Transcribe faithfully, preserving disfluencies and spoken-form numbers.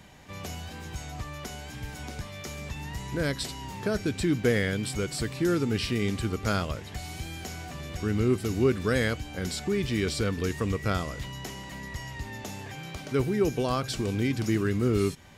Next, cut the two bands that secure the machine to the pallet. Remove the wood ramp and squeegee assembly from the pallet. The wheel blocks will need to be removed